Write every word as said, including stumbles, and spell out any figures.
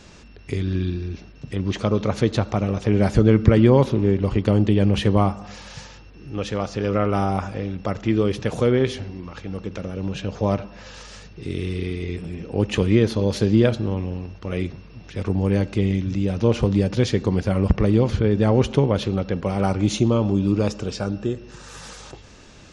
el, el buscar otras fechas para la celebración del playoff. Eh, lógicamente ya no se va no se va a celebrar la, el partido este jueves. Imagino que tardaremos en jugar eh, ocho, diez o doce días, no, no, por ahí se rumorea que el día dos o el día tres se comenzarán los playoffs eh, de agosto. Va a ser una temporada larguísima, muy dura, estresante.